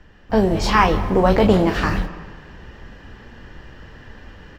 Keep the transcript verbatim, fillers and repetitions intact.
เออใช่ดูไว้ก็ดีนะคะ